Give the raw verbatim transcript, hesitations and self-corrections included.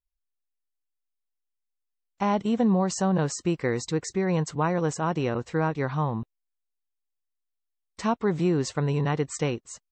Add even more Sonos speakers to experience wireless audio throughout your home. Top reviews from the United States.